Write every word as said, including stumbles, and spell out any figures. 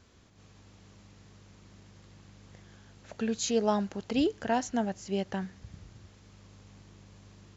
включи лампу три красного цвета